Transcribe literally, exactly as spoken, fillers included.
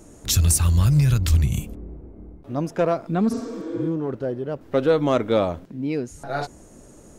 ಜನಸಾಮಾನ್ಯರ ಧ್ವನಿ. ನಮಸ್ಕಾರ. ನಮಸ್ ನೀವು ನೋಡ್ತಾ ಇದ್ದೀರಾ ಪ್ರಜಾಮಾರ್ಗ ನ್ಯೂಸ್.